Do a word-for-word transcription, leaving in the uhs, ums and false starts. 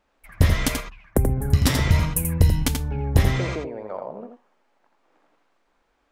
Continuing on.